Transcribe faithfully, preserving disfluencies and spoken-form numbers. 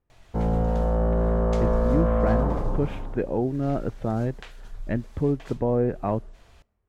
His new friend pushed the owner aside and pulled the boy out